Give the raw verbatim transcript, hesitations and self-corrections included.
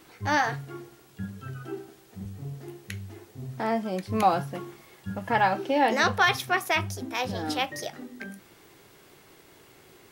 Ah. Ah, gente, mostra. O karaokê, olha. Não pode passar aqui, tá, gente? É aqui, ó.